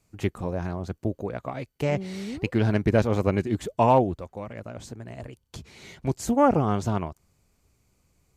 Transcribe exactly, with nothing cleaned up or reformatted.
Logical ja hänellä on se puku ja kaikkea, mm. niin kyllä hänen pitäisi osata nyt yksi auto korjata, jos se menee rikki. Mutta suoraan sanot,